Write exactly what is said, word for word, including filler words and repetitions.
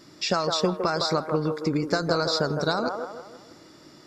Ja al seu pas la productivitat de la central